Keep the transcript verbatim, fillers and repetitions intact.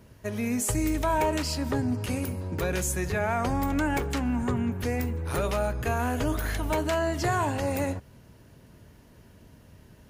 गली सी बारिश बनके बरस जाओ ना तुम हम पे, हवा का रुख बदल जाए।